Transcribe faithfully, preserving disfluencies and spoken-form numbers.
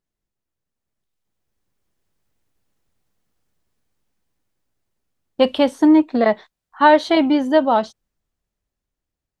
Ya kesinlikle her şey bizde baş.